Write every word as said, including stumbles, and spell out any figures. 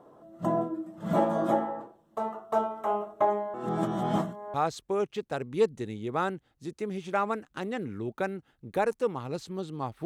خاص پٲٹھۍ چھِ تربیت دِنہٕ یِوان زِ تِم ہیٚچھناوَن اَنٮ۪ن لوٗکَن گَرٕ تہٕ محلَس منٛز محفوٗظ